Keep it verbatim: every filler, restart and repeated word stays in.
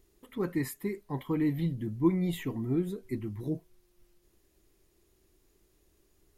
Surtout attesté entre les villes de Bogny-sur-Meuse et de Braux.